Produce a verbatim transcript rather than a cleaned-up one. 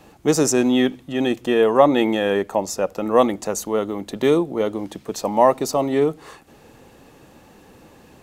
This is a new, unique uh, running uh, concept and running test we are going to do. We are going to put some markers on you.